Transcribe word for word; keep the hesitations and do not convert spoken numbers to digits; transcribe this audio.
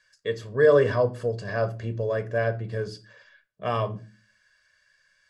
it's really helpful to have people like that because um,